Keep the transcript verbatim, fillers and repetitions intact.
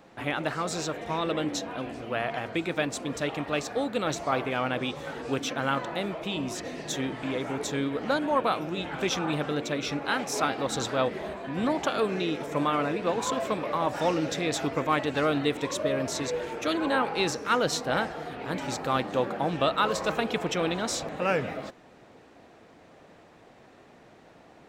Here at the Houses of Parliament, uh, where a big event's been taking place, organised by the R N I B, which allowed M Ps to be able to learn more about re- vision rehabilitation and sight loss as well, not only from R N I B, but also from our volunteers who provided their own lived experiences. Joining me now is Alistair and his guide dog, Omba. Alistair, thank you for joining us. Hello.